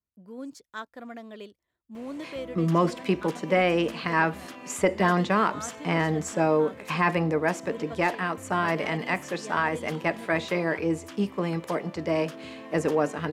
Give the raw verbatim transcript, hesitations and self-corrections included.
ഗൂഞ്ച് ആക്രമണങ്ങളിൽ മൂന്ന് പേരുടെ Most people today have sit-down jobs, and so having the respite to get outside and exercise and get fresh air is equally important today as it was one hundred